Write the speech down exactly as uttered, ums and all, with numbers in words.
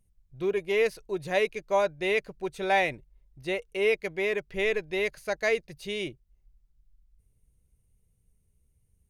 दुर्गेश उझकि कऽ देखि पुछलनि जे एक बेर फेर देख सकैत छी?